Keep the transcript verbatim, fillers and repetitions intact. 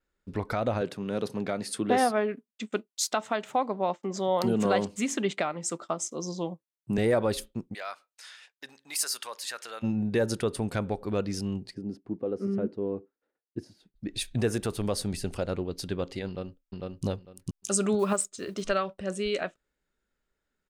Blockadehaltung, ne, dass man gar nicht zulässt. Ja, weil die wird Stuff halt vorgeworfen so und genau. Vielleicht siehst du dich gar nicht so krass, also so. Nee, aber ich, ja, nichtsdestotrotz, ich hatte dann in der Situation keinen Bock über diesen, diesen Disput, weil das mhm. ist halt so, ist, ich, in der Situation war es für mich sinnfrei, darüber zu debattieren dann. Und dann, ne, dann. Also du hast dich dann auch per se einfach